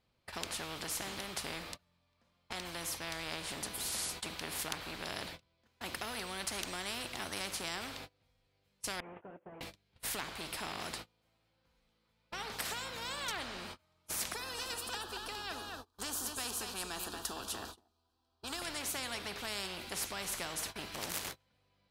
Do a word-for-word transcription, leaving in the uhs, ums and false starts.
culture will descend into endless variations of stupid Flappy Bird. Like, oh, you want to take money out the A T M? Sorry, I've got to play Flappy Card. Oh, come on! Screw you, Flappy, go! This is basically a method of torture. You know when they say, like, they're playing the Spice Girls to people?